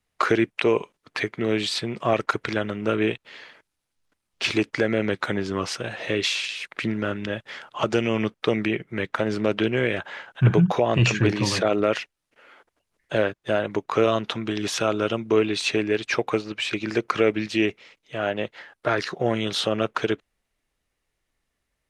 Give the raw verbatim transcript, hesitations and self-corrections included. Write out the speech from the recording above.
kripto teknolojisinin arka planında bir kilitleme mekanizması, hash bilmem ne, adını unuttuğum bir mekanizma dönüyor ya. Hı Hani bu hı. kuantum Hash rate olayı. bilgisayarlar, evet, yani bu kuantum bilgisayarların böyle şeyleri çok hızlı bir şekilde kırabileceği, yani belki on yıl sonra kırıp